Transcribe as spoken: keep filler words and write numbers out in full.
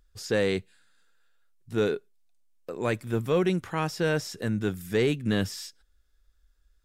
say the like the voting process and the vagueness